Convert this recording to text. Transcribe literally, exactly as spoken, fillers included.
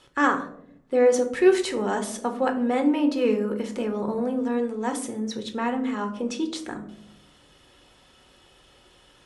Ah, there is a proof to us of what men may do if they will only learn the lessons which Madam How can teach them.